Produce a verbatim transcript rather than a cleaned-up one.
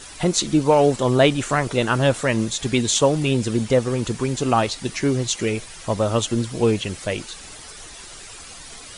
Hence it devolved on Lady Franklin and her friends to be the sole means of endeavouring to bring to light the true history of her husband's voyage and fate.